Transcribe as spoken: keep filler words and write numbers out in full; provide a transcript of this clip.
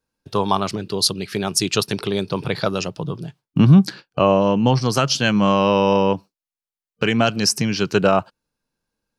toho manažmentu osobných financií, čo s tým klientom prechádzaš a podobne. Uh-huh. Uh, možno začnem uh, primárne s tým, že teda